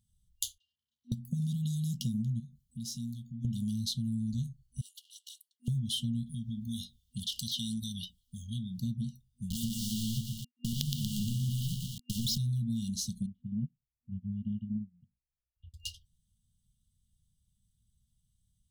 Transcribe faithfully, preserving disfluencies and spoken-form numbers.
Okumalala kembulo bisinga kubula mansolonga entulege n'obusolo obugwe mu kika ky'engabi oba bugabi obusinga bweyambisa ku mukono ne bwalala.